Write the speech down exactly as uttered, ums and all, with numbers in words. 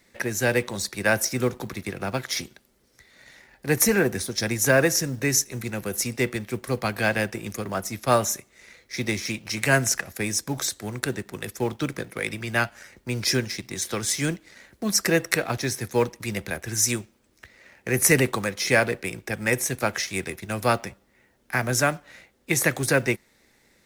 crezare conspirațiilor cu privire la vaccin. Rețelele de socializare sunt des învinovățite pentru propagarea de informații false și deși giganți ca Facebook spun că depun eforturi pentru a elimina minciuni și distorsiuni, mulți cred că acest efort vine prea târziu. Rețele comerciale pe internet se fac și ele vinovate. Amazon este acuzat de